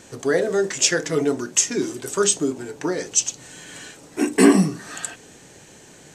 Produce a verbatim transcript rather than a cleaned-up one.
The Brandenburg Concerto number two, the first movement abridged.